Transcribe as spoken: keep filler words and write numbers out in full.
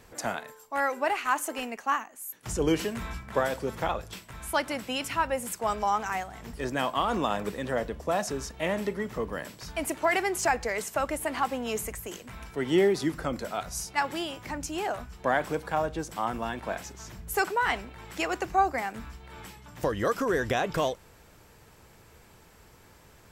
time. Or what a hassle getting to class. Solution, Briarcliff College. Selected the top business school on Long Island. Is now online with interactive classes and degree programs. And supportive instructors focused on helping you succeed. For years, you've come to us. Now we come to you. Briarcliff College's online classes. So come on, get with the program. For your career guide, call